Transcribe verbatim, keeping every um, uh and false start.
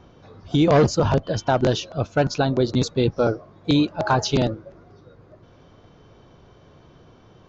He also helped establish a French-language newspaper, "E Acadien".